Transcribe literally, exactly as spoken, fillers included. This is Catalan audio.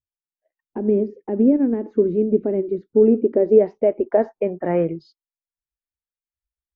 A més, havien anat sorgint diferències polítiques i estètiques entre ells.